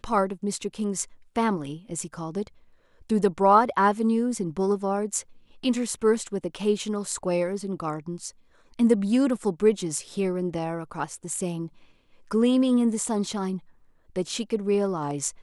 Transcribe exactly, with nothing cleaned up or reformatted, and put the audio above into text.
part of Mister King's family, as he called it, through the broad avenues and boulevards, interspersed with occasional squares and gardens, and the beautiful bridges here and there across the Seine, gleaming in the sunshine, that she could realize